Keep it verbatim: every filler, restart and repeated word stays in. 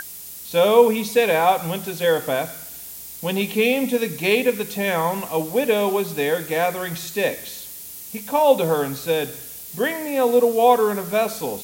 So he set out and went to Zarephath. When he came to the gate of the town, a widow was there gathering sticks. He called to her and said, "Bring me a little water in a vessel,